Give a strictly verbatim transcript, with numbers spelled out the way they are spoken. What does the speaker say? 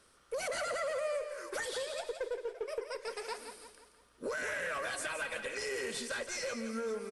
Well, that sounds like a delicious idea.